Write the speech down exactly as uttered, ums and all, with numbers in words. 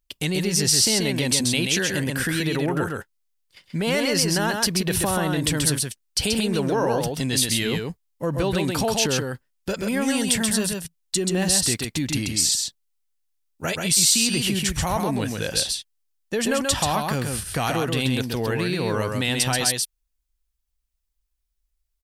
and it is a sin against nature and the created order. Man is not to be defined in terms of taming the world in this view, or building culture, but merely in terms of domestic duties. Right? You see the huge problem with this. There's no talk of God-ordained authority or of man's highest